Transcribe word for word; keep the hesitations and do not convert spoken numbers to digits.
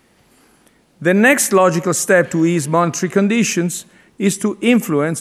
The next logical step to ease monetary conditions is to influence